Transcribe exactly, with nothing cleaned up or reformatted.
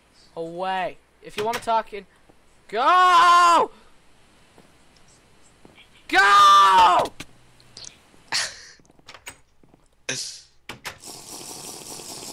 Away. If you want to talk in... Go! Go!